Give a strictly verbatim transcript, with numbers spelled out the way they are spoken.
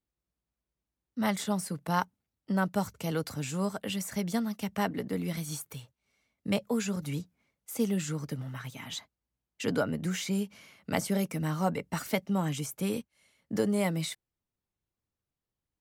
Malchance ou pas, n'importe quel autre jour, je serais bien incapable de lui résister. Mais aujourd'hui, c'est le jour de mon mariage. Je dois me doucher, m'assurer que ma robe est parfaitement ajustée, donner à mes cheveux